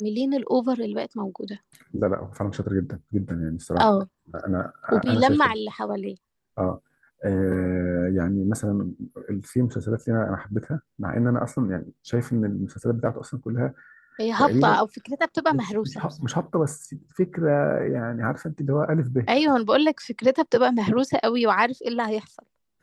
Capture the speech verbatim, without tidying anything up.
عاملين الاوفر اللي بقت موجوده. لا لا هو فعلا شاطر جدا جدا يعني الصراحه. اه انا انا شايف وبيلمع اللي حواليه. اه آه، يعني مثلا ال- في مسلسلات لينا انا حبيتها، مع ان انا اصلا يعني شايف ان المسلسلات بتاعته اصلا كلها هي هابطه تقريبا او فكرتها بتبقى مش مش مهروسه. هب- مش هابطه، بس فكره يعني عارفه انت اللي هو الف ب. ايوه انا بقول لك فكرتها بتبقى مهروسه قوي وعارف ايه اللي هيحصل.